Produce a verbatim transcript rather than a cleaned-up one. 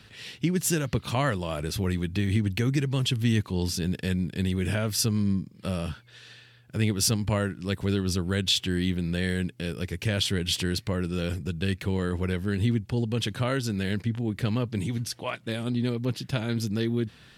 He would set up a car lot is what he would do. He would go get a bunch of vehicles and, and, and he would have some, uh, I think it was some part like where there was a register even there, and uh, like a cash register as part of the, the decor or whatever. And he would pull a bunch of cars in there and people would come up and he would squat down, you know, a bunch of times and they would